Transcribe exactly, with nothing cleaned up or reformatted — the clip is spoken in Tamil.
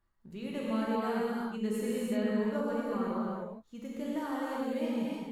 வீடு மாறினா இந்த சிலிண்டர் முகவரி மாறும். இதுக்கெல்லாம் அலையவே